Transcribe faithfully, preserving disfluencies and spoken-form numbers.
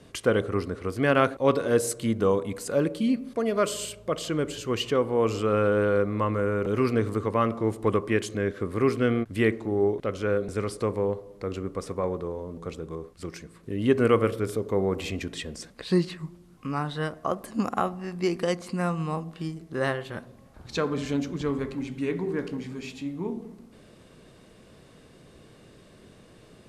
w czterech różnych rozmiarach, od S-ki do X L-ki, ponieważ patrzymy przyszłościowo, że mamy różnych wychowanków, podopiecznych w różnym wieku, także wzrostowo, tak żeby pasowało do każdego z uczniów. Jeden rower to jest około dziesięć tysięcy. Krzysiu, marzę o tym, aby biegać na mobilerze. Chciałbyś wziąć udział w jakimś biegu, w jakimś wyścigu?